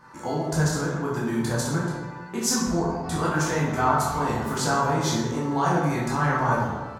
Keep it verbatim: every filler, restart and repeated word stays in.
the Old Testament with the New Testament, it's important to understand God's plan for salvation in light of the entire Bible.